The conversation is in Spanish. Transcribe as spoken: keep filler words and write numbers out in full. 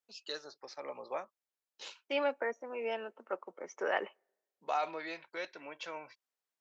Si quieres, después hablamos, ¿va? Sí, me parece muy bien, no te preocupes, tú dale. Va, muy bien, cuídate mucho.